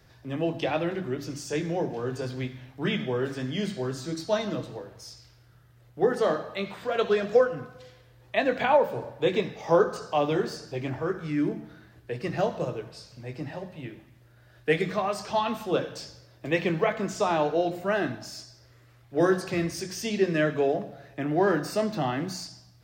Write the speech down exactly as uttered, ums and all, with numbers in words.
And then we'll gather into groups and say more words as we read words and use words to explain those words. Words are incredibly important, and they're powerful. They can hurt others. They can hurt you. They can help others, and they can help you. They can cause conflict, and they can reconcile old friends. Words can succeed in their goal, and words sometimes